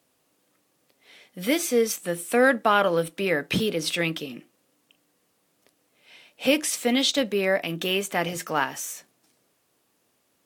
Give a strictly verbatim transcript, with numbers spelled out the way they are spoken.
This is the third bottle of beer Pete is drinking. Hicks finished a beer and gazed at his glass.